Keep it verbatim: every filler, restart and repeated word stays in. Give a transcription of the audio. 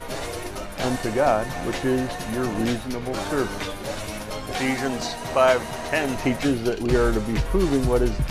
unto God, which is your reasonable service. Ephesians five ten teaches that we are to be proving what is